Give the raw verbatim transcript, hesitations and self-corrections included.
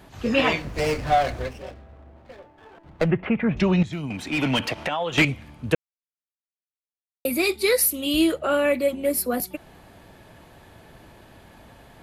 Give me a big, big hug, Richard. And the teacher's doing Zooms, even when technology... Is it just me, or did Miss Westbrook...